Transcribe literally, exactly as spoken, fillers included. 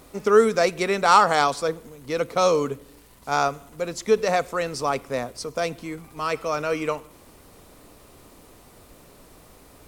through, they get into our house, they get a code. Um, but it's good to have friends like that. So thank you, Michael. I know you don't